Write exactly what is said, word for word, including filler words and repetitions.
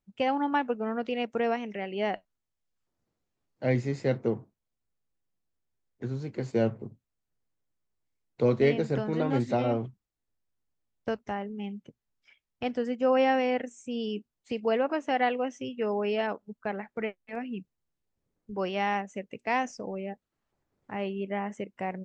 queda uno mal porque uno no tiene pruebas en realidad. Ahí sí es cierto. Eso sí que es cierto. Todo tiene que ser Entonces, no sé, fundamentado. totalmente. Entonces yo voy a ver si, si vuelve a pasar algo así, yo voy a buscar las pruebas y voy a hacerte caso, voy a, a ir a acercarme